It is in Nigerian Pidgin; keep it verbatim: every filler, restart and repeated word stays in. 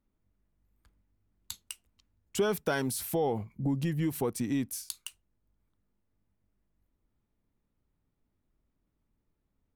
twelve times four go give you forty-eight.